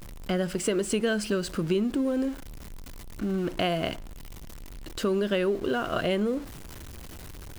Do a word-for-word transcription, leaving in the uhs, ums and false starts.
Er der for eksempel sikkerhedslås på vinduerne? Mm, af tunge reoler og andet?